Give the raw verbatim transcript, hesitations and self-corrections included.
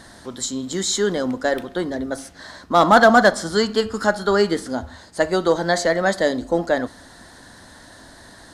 今年にじゅっしゅうねんを迎えることになります。まあ、まだまだ続いていく活動はいいですが、先ほどお話ありましたように、今回の